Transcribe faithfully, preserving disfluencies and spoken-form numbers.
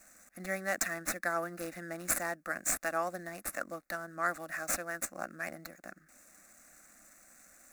And during that time Sir Gawain gave him many sad brunts, that all the knights that looked on marvelled how Sir Launcelot might endure them.